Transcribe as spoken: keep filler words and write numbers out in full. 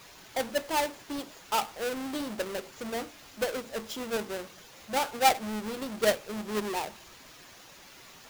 If the type speeds are only the maximum that is achievable, not what we really get in real life.